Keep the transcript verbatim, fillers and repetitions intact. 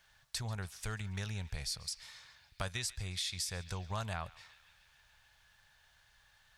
two hundred thirty million pesos. By this pace, she said, they'll run out